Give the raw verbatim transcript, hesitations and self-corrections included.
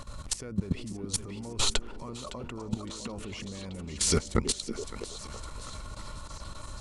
said that he was the most unutterably selfish man in existence.